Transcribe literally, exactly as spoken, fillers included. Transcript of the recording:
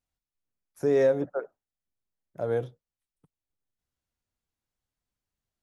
Sí, a mí ta- a ver.